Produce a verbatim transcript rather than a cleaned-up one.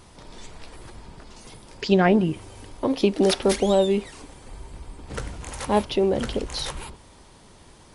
P ninety. I'm keeping this purple heavy. I have two medkits.